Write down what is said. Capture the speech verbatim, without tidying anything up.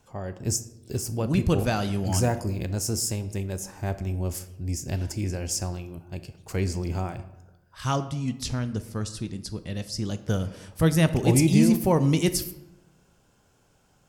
card. It's it's what we people, put value on. Exactly, and that's the same thing that's happening with these N F Ts that are selling like crazily high. How do you turn the first tweet into an N F T? Like the, for example, oh, it's easy do? for me. It's